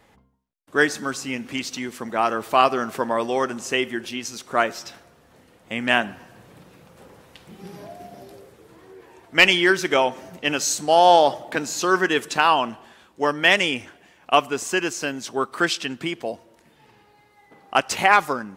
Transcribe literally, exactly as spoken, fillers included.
Grace, mercy, and peace to you from God our Father and from our Lord and Savior Jesus Christ. Amen. Many years ago, in a small conservative town where many of the citizens were Christian people, a tavern